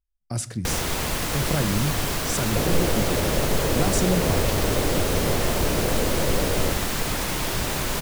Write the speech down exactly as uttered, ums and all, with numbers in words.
a scris: Efraim s-a lipit de tine, lasă-l în pace.